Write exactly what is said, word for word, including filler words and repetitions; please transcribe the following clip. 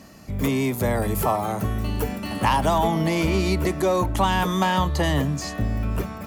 Me very far, and I don't need to go climb mountains